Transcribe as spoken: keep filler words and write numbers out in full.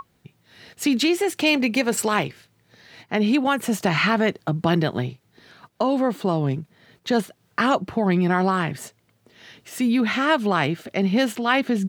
See, Jesus came to give us life, and he wants us to have it abundantly, overflowing, just outpouring in our lives. See, you have life, and his life is